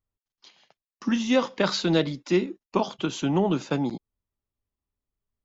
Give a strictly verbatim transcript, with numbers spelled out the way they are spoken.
Plusieurs personnalités portent ce nom de famille.